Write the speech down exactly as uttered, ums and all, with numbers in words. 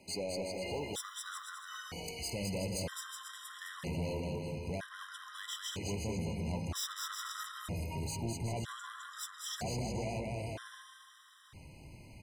Stand up. School